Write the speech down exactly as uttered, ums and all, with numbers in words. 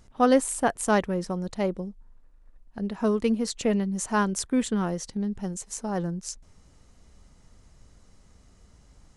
Hollis sat sideways on the table, and holding his chin in his hand scrutinized him in pensive silence.